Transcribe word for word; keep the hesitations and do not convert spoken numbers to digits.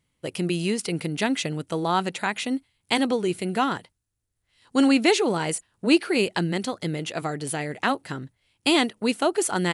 that can be used in conjunction with the law of attraction and a belief in God. When we visualize, we create a mental image of our desired outcome, and we focus on that